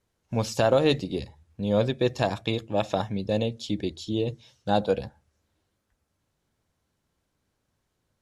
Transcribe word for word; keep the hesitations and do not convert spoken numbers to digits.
مستراحه دیگه، نیازی به تحقیق و فهمیدن کی به کیه نداره.